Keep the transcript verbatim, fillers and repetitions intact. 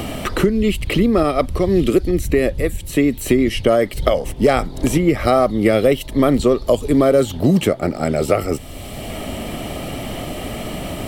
Kündigt Klimaabkommen. Drittens, der F C C steigt auf. Ja, Sie haben ja recht, man soll auch immer das Gute an einer Sache sehen.